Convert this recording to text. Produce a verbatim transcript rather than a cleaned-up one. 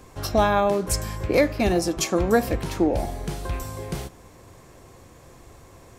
clouds. The air can is a terrific tool.